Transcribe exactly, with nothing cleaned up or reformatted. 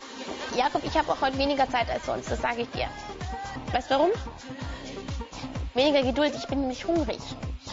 Jakob, ich habe auch heute weniger Zeit als sonst, das sage ich dir. Weißt du warum? Weniger Geduld, ich bin nämlich hungrig.